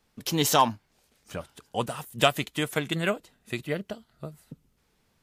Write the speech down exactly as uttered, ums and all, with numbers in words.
Knissam. Flott. Og da, da fikk du følgende råd. Fikk du hjelp da?